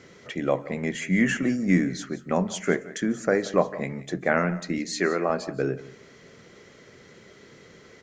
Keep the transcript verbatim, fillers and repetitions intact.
Priority locking is usually used with non-strict two-phase locking to guarantee serializability.